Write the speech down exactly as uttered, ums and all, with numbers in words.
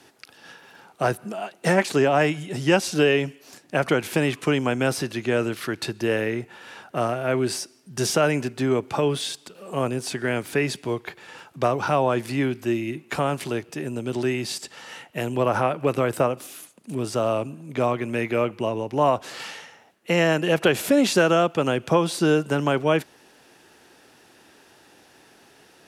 I, actually, I yesterday, after I'd finished putting my message together for today, uh, I was deciding to do a post on Instagram, Facebook, about how I viewed the conflict in the Middle East and what I, whether I thought it was uh, Gog and Magog, blah, blah, blah. And after I finished that up and I posted it, then my wife